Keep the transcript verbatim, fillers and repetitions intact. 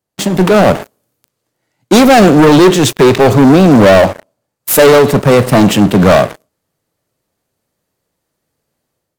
to God. Even religious people who mean well fail to pay attention to God.